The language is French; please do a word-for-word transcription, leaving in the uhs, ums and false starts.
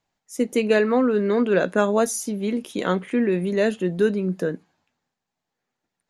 C'est également le nom de la paroisse civile qui inclut le village de Dodington.